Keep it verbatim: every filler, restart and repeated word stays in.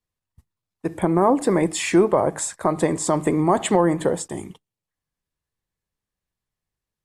The penultimate shoebox contains something much more interesting.